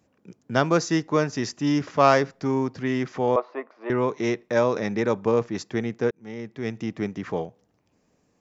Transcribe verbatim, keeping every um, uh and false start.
Number sequence is T five two three four six zero eight L and date of birth is twenty third May twenty twenty four.